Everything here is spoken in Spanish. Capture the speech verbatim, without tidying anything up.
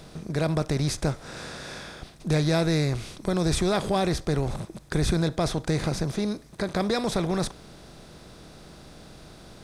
gran baterista de allá de, bueno, de Ciudad Juárez, pero creció en El Paso, Texas. En fin, cambiamos algunas cosas.